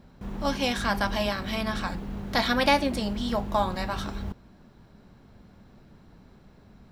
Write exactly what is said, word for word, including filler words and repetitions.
โอเคค่ะจะพยายามให้นะคะแต่ถ้าไม่ได้จริงๆพี่ยกกองได้ปะคะ